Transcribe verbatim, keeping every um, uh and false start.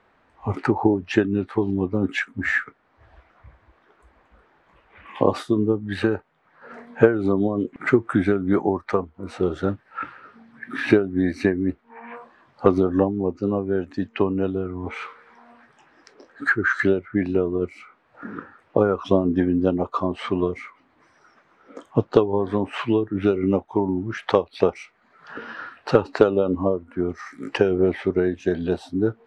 Artık o cennet olmadan çıkmış. Aslında bize her zaman çok güzel bir ortam esasen, güzel bir zemin hazırlanmadığına verdiği doneler var. Köşkler, villalar, ayaklarının dibinden akan sular. Hatta bazen sular üzerine kurulmuş tahtlar. Tahtel Enhar diyor Tevbe Sure-i Cellesi'nde.